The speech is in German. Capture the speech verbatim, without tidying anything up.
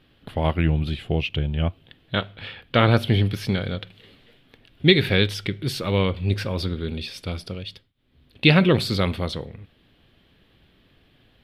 Aquarium sich vorstellen, ja. Ja, daran hat es mich ein bisschen erinnert. Mir gefällt es, ist aber nichts Außergewöhnliches, da hast du recht. Die Handlungszusammenfassung.